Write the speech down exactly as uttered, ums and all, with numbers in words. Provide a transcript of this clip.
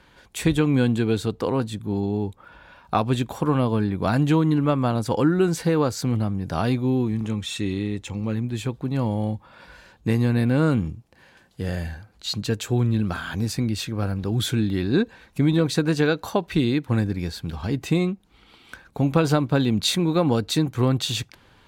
최종 면접에서 떨어지고 아버지 코로나 걸리고 안 좋은 일만 많아서 얼른 새해 왔으면 합니다. 아이고 윤정 씨 정말 힘드셨군요. 내년에는 예 진짜 좋은 일 많이 생기시기 바랍니다. 웃을 일. 김윤정 씨한테 제가 커피 보내드리겠습니다. 화이팅. 공팔삼팔 님 친구가 멋진 브런치 식